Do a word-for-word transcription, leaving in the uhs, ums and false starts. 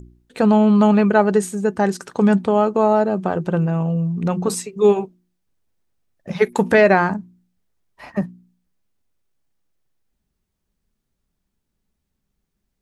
Porque eu não, não lembrava desses detalhes que tu comentou agora, Bárbara. Não, não consigo recuperar.